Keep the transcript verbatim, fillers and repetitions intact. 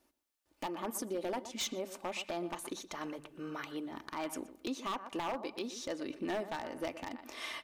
dann kannst du dir relativ schnell vorstellen, was ich damit meine. Also ich habe, glaube ich, also ich ne, war sehr klein,